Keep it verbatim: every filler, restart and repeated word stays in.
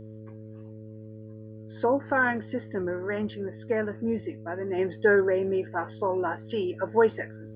Sol-faing system of arranging the scale of music by the names do, re, mi, fa, sol, la, si, a voice exercise.